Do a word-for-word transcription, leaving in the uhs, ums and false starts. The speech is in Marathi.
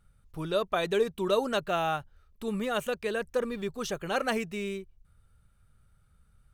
फुलं पायदळी तुडवू नका. तुम्ही असं केलंत तर मी विकू शकणार नाही ती!